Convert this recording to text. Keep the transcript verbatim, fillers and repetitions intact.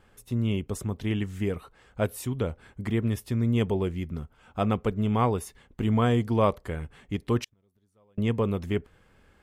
стене и посмотрели вверх. Отсюда гребня стены не было видно. Она поднималась, прямая и гладкая, и точно разрезала небо на две...